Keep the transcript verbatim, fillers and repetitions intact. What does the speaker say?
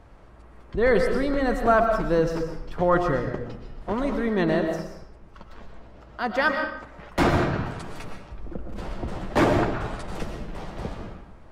There is three minutes left to this torture. Only three minutes. Ah, jump!